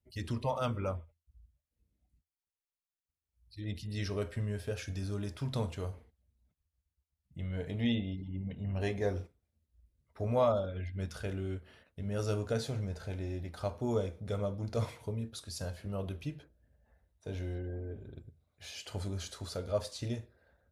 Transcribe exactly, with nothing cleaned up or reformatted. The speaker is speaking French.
qui est tout le temps humble là. C'est lui qui dit j'aurais pu mieux faire, je suis désolé tout le temps, tu vois. Il me, et lui, il, il me il me régale. Pour moi, euh, je mettrais le, les meilleures avocations, je mettrais les, les crapauds avec Gamma Bulta en premier parce que c'est un fumeur de pipe. Ça, je, je trouve, je trouve ça grave stylé.